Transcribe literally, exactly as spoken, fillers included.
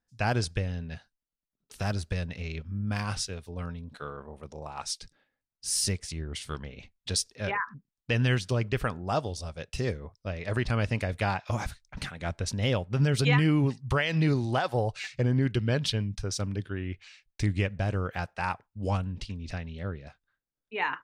that has been, that has been a massive learning curve over the last six years for me. Just, uh, yeah. Then there's like different levels of it too. Like every time I think I've got, oh, I've, I've kind of got this nailed, then there's a yeah. new, brand new level and a new dimension to some degree to get better at that one teeny tiny area. Yeah.